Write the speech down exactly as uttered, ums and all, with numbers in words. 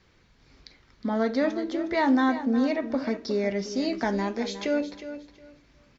молодежный чемпионат мира по хоккею россия канада счет